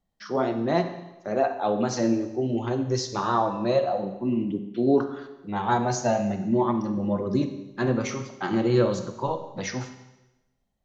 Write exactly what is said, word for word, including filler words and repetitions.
مشروع ما، فلا، او مثلا يكون مهندس معاه عمال، او يكون دكتور معاه مثلا مجموعه من الممرضين. انا بشوف، انا ليا اصدقاء بشوف